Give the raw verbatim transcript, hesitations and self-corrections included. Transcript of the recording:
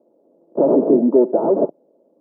Das ist ein Detail.